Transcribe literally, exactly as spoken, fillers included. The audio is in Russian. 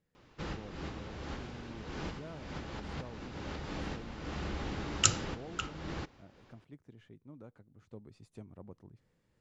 конфликты решить, ну да, как бы, чтобы система работала